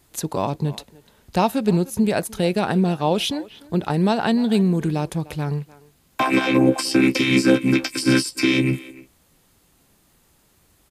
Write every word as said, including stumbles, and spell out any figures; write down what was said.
zugeordnet. Dafür benutzen wir als Träger einmal Rauschen und einmal einen Ringmodulatorklang. Analog-Synthese mit System.